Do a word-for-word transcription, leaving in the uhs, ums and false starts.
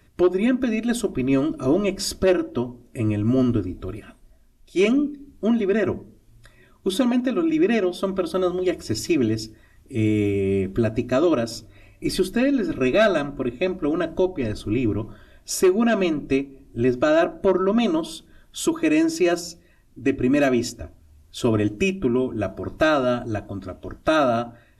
podrían pedirle su opinión a un experto en el mundo editorial. ¿Quién? Un librero. Usualmente los libreros son personas muy accesibles, eh, platicadoras, y si ustedes les regalan, por ejemplo, una copia de su libro, seguramente les va a dar por lo menos sugerencias de primera vista sobre el título, la portada, la contraportada,